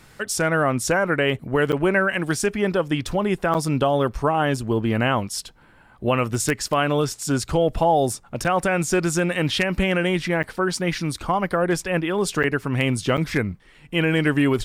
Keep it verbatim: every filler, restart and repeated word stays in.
Arts Center on Saturday, where the winner and recipient of the twenty thousand dollars prize will be announced. One of the six finalists is Cole Pauls, a Tahltan citizen and Champaign-Anajiac First Nations comic artist and illustrator from Haines Junction. In an interview with